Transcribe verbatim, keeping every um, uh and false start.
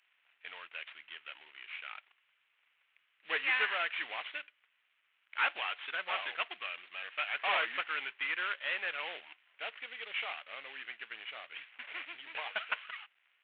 in order to actually give that movie a shot. Wait, yeah. You've never actually watched it? I've watched it. I've watched oh. it a couple times, matter of fact. I saw oh, it sucker in the theater and at home. That's giving it a shot. I don't know what you think giving it a shot is. You watched it.